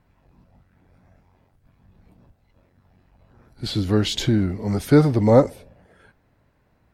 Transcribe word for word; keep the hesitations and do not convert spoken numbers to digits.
This is verse two. On the fifth of the month,